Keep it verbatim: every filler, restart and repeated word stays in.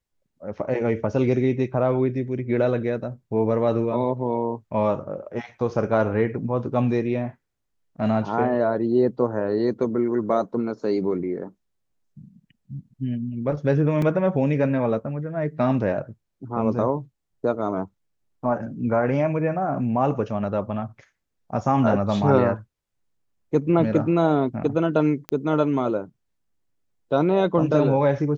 फ- एक फसल गिर गई थी, खराब हो गई थी पूरी, कीड़ा लग गया था, वो बर्बाद हुआ। ओहो। और एक तो सरकार रेट बहुत कम दे रही है अनाज हाँ पे। यार, ये तो है, ये तो बिल्कुल बात तुमने सही बोली है। हम्म, बस वैसे तुम्हें पता मैं फोन ही करने वाला था, मुझे ना एक काम था यार हाँ तुमसे। बताओ, क्या काम है? हाँ, गाड़ी है मुझे ना, माल पहुंचवाना था अपना, आसाम जाना था अच्छा। माल यार कितना मेरा। कितना हाँ, कितना टन कितना टन माल है? टन है या कम से कम कुंटल है? होगा ऐसी कुछ